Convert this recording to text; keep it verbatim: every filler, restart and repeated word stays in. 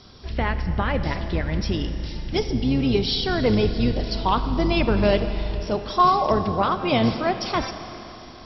Fax buyback guarantee. This beauty is sure to make you the talk of the neighborhood, so call or drop in for a test